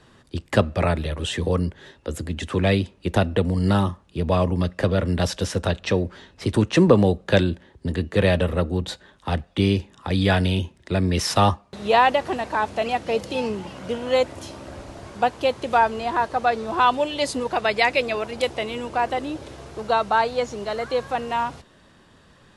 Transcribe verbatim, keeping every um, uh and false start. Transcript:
ይከበራል ያሉ ሲሆን በዝግጅቱ ላይ የታደሙና የበዓሉ መከበር እንዳስደሰታቸው ሴቶችን በመወከል ንግግር ያደረጉት አዴ አያኔ ለሜሳ ያደ ከነካፍተኒ አከይቲን ድረት በከቲ ባምኔ ሀከባኙ ሀሙልስ ኑ ከበጃከኛ ወርጀተኒ ኑ ካተኒ ዱጋ ባየ ሲንገለቴፈና